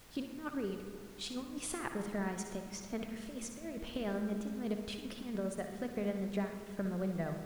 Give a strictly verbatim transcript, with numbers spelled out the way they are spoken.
She did not read. She only sat with her eyes fixed, and her face very pale in the dim light of two candles that flickered in the draught from the window.